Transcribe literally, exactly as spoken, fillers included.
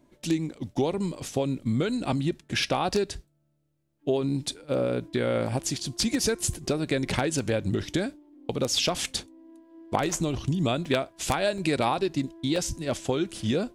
Häuptling Gorm von Mönn am Jip gestartet und äh, der hat sich zum Ziel gesetzt, dass er gerne Kaiser werden möchte. Ob er das schafft, weiß noch niemand. Wir feiern gerade den ersten Erfolg hier.